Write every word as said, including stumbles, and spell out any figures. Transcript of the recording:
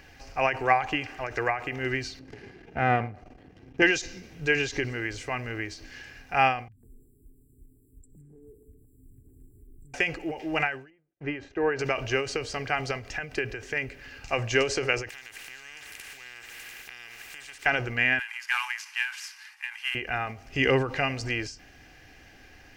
I like Rocky. I like the Rocky movies. Um, they're just they're just good movies, fun movies. Um, I think w- when I read these stories about Joseph, sometimes I'm tempted to think of Joseph as a kind of hero, where um, he's just kind of the man, and he's got all these gifts, and he um, he overcomes these